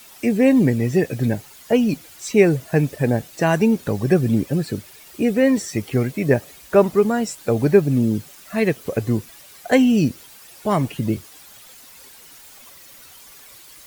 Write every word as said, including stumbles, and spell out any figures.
Event manager ꯑꯗꯨꯅ ꯑꯩ ꯁꯦꯜ ꯍꯟꯊꯅ ꯆꯥꯗꯤꯡ ꯇꯧꯒꯗꯕꯅꯤ ꯑꯃꯁꯨꯡ ꯏꯚꯦꯟꯠ ꯁꯦꯀ꯭ꯌꯣꯔꯤꯇꯤꯗ ꯀꯝꯄ꯭ꯔꯣꯃꯥꯏꯁ ꯇꯧꯒꯗꯕꯅꯤ ꯍꯥꯏꯔꯛꯄ ꯑꯗꯨ ꯑꯩ ꯄꯥꯝꯈꯤꯗꯦ ꯫